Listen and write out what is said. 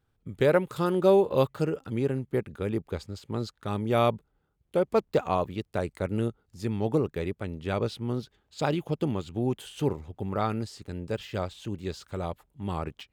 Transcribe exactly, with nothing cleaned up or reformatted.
بیرم خان گوٚو ٲخٕر امیرن پٮ۪ٹھ غٲلب گژھنَس منٛز کامیاب، تۄپتہٕ تہِ آو یہِ طے کرنہٕ زِ مغل کَرِ پنجابس منٛز ساروِی کھۄتہٕ مضبوٗط سُر حکمران سکندر شاہ سوری یَس خٕلاف مارچ۔